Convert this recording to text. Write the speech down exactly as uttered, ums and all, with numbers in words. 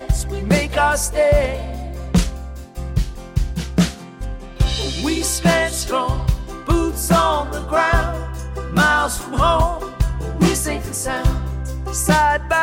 we make our stay. We stand strong, boots on the ground, miles from home, we're safe and sound, side by